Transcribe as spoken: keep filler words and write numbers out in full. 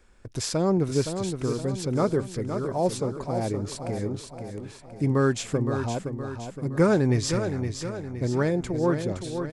At the sound of this disturbance, another figure, also clad in skins, emerged from the hut, a gun in his hand, and ran towards us.